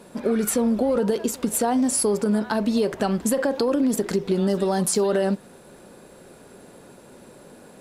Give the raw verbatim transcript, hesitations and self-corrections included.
улицам города и специально созданным объектам, за которыми закреплены волонтеры.